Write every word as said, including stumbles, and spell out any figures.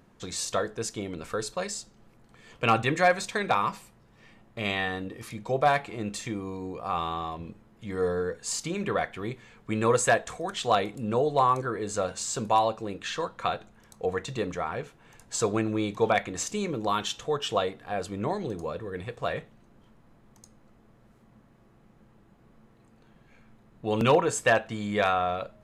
actually start this game in the first place. But now dim drive is turned off, and if you go back into um, your Steam directory, we notice that Torchlight no longer is a symbolic link shortcut over to dim drive. So when we go back into Steam and launch Torchlight as we normally would, we're going to hit play. We'll notice that the uh,